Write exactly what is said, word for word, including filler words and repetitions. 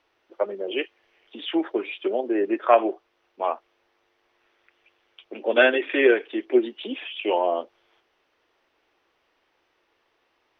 aménagé, qui souffre justement des, des travaux. Voilà. Donc on a un effet qui est positif sur un